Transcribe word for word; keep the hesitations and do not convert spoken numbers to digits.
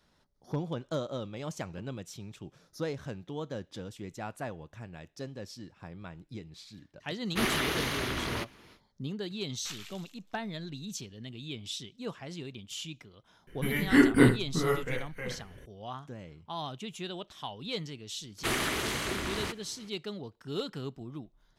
浑浑噩噩，没有想得那么清楚，所以很多的哲学家在我看来真的是还蛮厌世的。还是您觉得就是说您的厌世跟我们一般人理解的那个厌世又还是有一点区隔？我们平常讲到厌世就觉得不想活啊，对，哦，就觉得我讨厌这个世界，就觉得这个世界跟我格格不入。